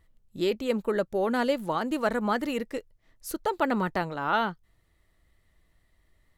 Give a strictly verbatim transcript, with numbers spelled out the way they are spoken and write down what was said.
ஏடிஎம்குள்ள போனாலே வாந்தி வர்ற மாதிரி இருக்கு, சுத்தம் பண்ண மாட்டாங்களா?